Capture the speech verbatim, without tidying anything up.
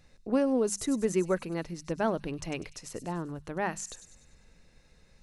Will was too busy working at his developing tank to sit down with the rest.